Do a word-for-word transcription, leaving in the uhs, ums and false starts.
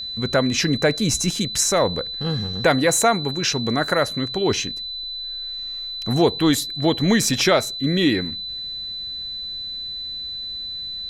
Вы там еще не такие стихи писал бы. Угу. Там я сам бы вышел бы на Красную площадь. Вот, то есть, вот мы сейчас имеем